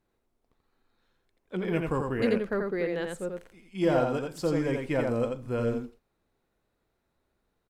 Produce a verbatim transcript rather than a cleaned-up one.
An inappropriate inappropriateness with yeah, the, so like yeah the the